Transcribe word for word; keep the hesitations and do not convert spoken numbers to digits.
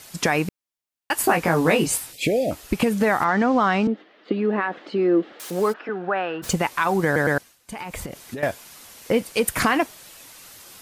driving, that's like a race. Sure. Because there are no lines, so you have to work your way to the outer to exit. Yeah. It's it's kind of